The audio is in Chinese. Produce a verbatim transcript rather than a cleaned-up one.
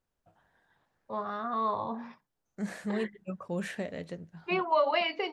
哇哦，我已经流口水了，真的好。因为我我也在